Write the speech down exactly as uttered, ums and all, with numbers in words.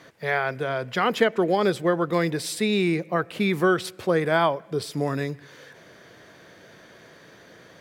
And uh, John chapter one is where we're going to see our key verse played out this morning.